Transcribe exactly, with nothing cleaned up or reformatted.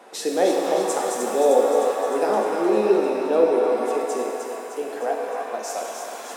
She made contact with the ball without really knowing if it hit it incorrectly, let's say.